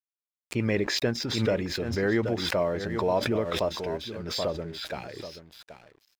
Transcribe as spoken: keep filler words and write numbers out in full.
He made extensive studies of variable stars and globular clusters in the southern skies.